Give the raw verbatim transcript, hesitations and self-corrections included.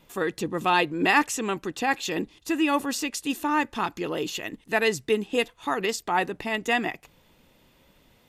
effort to provide maximum protection to the over sixty-five population that has been hit hardest by the pandemic.